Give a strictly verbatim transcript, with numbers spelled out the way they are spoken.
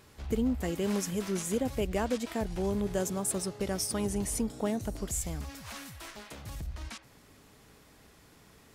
trinta, iremos reduzir a pegada de carbono das nossas operações em cinquenta por cento.